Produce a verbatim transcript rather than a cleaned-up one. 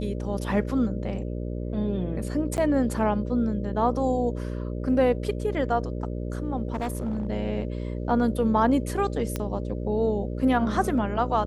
더 잘 붙는데 음. 상체는 잘 안 붙는데 나도 근데 피티를 나도 딱 한 번 받았었는데 나는 좀 많이 틀어져 있어가지고 그냥 하지 말라고